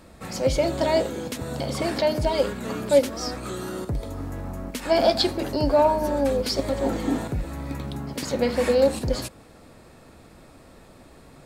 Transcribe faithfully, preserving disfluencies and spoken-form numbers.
Você vai central... centralizar aí. Como faz isso? É, é tipo igual você pode fazer. Você vai fazer